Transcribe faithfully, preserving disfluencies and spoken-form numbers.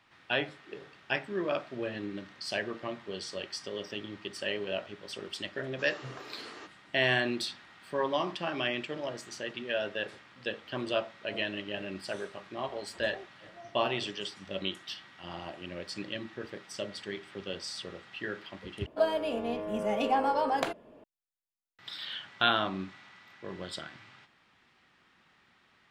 I I grew up when cyberpunk was like still a thing you could say without people sort of snickering a bit. And for a long time, I internalized this idea that, that comes up again and again in cyberpunk novels, that bodies are just the meat. Uh, you know, it's an imperfect substrate for this sort of pure computation. Um, where was I?